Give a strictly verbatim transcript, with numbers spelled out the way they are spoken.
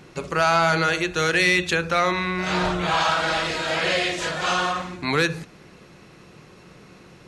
प्राणयितरे च तं मृत्